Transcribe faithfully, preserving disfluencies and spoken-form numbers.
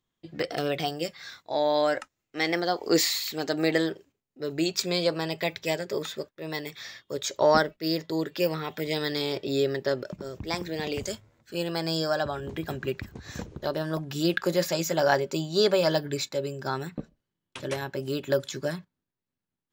बैठाएंगे। और मैंने मतलब उस मतलब मिडल बीच में जब मैंने कट किया था तो उस वक्त पे मैंने कुछ और पेड़ तोड़ के वहाँ पे जो मैंने ये मतलब प्लैंक्स बना लिए थे, फिर मैंने ये वाला बाउंड्री कंप्लीट किया। तो अभी हम लोग गेट को जो सही से लगा देते, ये भाई अलग डिस्टर्बिंग काम है। चलो यहाँ पे गेट लग चुका है।